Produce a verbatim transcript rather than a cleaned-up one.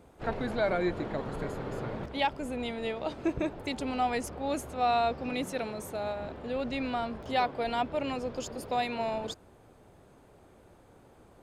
Kako izgleda raditi kao hostesa na sajmu? Jako zanimljivo. Stičemo nova iskustva, komuniciramo sa ljudima. Jako je naporno zato što stojimo u